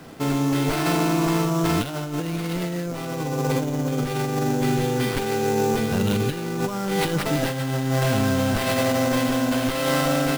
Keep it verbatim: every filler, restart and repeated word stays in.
And a new one just began.